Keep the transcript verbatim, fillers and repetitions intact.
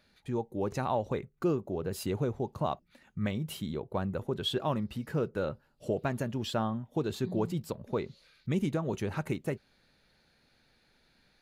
比如说国家奥会、各国的协会或 club、媒体有关的，或者是奥林匹克的伙伴赞助商，或者是国际总会、嗯、媒体端我觉得它可以再